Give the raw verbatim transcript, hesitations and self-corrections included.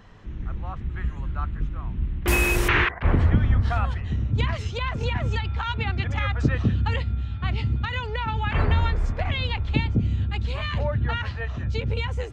I've lost visual of Doctor Stone. Do you copy? Yes, yes, yes, I copy. I'm detached. Give me your position. I, I, I don't know. I don't know. I'm spinning. I can't. I can't. Report your uh, position. G P S is